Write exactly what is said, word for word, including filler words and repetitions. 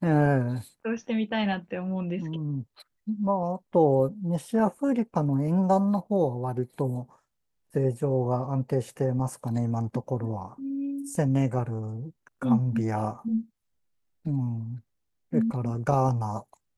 ええ、そうしてみたいなって思うんですけど。うん。まあ、あと、西アフリカの沿岸の方は割と政情が安定してますかね、今のところは。うん、セネガル、ガンうん、ビア、うん、うん。それうん、からガーナ。